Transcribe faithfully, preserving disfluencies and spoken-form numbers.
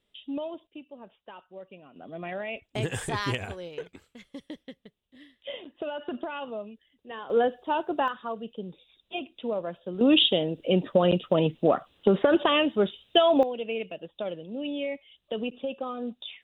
most people have stopped working on them. Am I right? Exactly. So that's the problem. Now, let's talk about how we can stick to our resolutions in twenty twenty-four. So sometimes we're so motivated by the start of the new year that we take on